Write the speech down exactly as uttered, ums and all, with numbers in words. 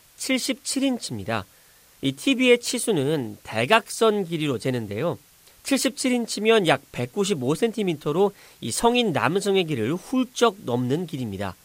칠십칠 인치입니다. 이 티비의 치수는 대각선 길이로 재는데요. 칠십칠 인치면 약 백구십오 센티미터로 이 성인 남성의 길이를 훌쩍 넘는 길입니다.